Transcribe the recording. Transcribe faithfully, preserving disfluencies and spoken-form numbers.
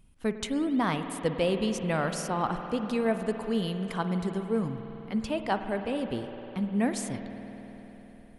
For two nights the baby's nurse saw a figure of the queen come into the room and take up her baby and nurse it.